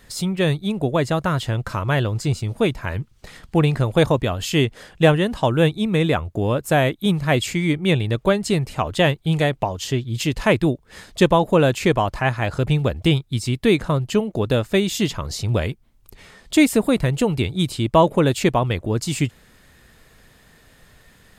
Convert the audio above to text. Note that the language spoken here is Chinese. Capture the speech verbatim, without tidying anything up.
新任英国外交大臣卡麦隆进行会谈。布林肯会后表示，两人讨论英美两国在印太区域面临的关键挑战应该保持一致态度，这包括了确保台海和平稳定以及对抗中国的非市场行为。这次会谈重点议题包括了确保美国继续